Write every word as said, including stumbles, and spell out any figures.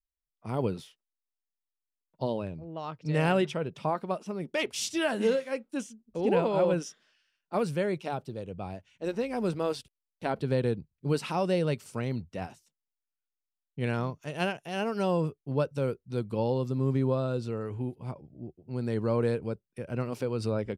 I was all in. Locked in. Natalie tried to talk about something. Babe, shh, like this, you Ooh. know, I was, I was very captivated by it. And the thing I was most captivated was how they like framed death. You know, and, and, I, and I don't know what the, the goal of the movie was or who, how, when they wrote it, what, I don't know if it was like a